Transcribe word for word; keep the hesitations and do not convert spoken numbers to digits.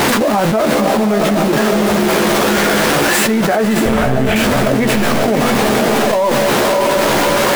وأعضاء الحكومة الجديدة السيد عزيز رئيس الحكومة